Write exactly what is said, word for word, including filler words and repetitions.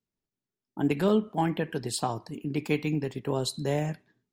And the girl pointed to the south, indicating that it was there